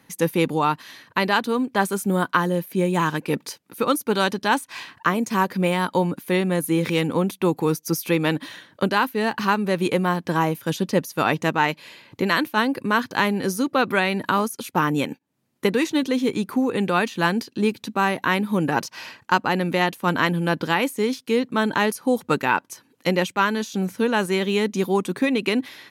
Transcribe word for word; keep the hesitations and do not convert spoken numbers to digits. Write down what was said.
Februar. Ein Datum, das es nur alle vier Jahre gibt. Für uns bedeutet das, ein Tag mehr, um Filme, Serien und Dokus zu streamen. Und dafür haben wir wie immer drei frische Tipps für euch dabei. Den Anfang macht ein Superbrain aus Spanien. Der durchschnittliche I Q in Deutschland liegt bei hundert. Ab einem Wert von hundertdreißig gilt man als hochbegabt. In der spanischen Thriller-Serie Die Rote Königin